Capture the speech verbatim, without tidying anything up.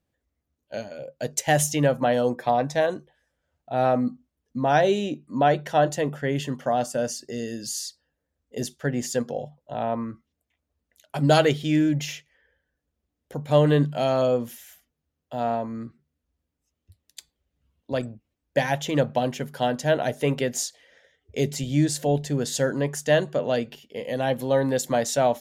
uh, a testing of my own content. Um, my my content creation process is is pretty simple. Um, I'm not a huge proponent of um, like batching a bunch of content. I think it's it's useful to a certain extent, but like, and I've learned this myself,